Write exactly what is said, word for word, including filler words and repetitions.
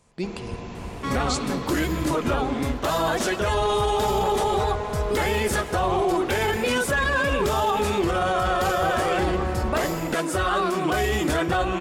Biến kiện Nam quyết một lòng ta chạy đâu, nay giặc tàu đêm yêu dáng ngông ngời, bánh đàn giang mấy ngàn năm